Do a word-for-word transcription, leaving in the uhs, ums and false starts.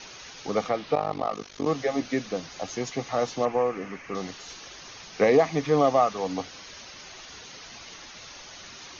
ودخلتها مع دكتور جامد جدا اسسني في حاجه اسمها باور الكترونكس، ريحني فيما بعد والله.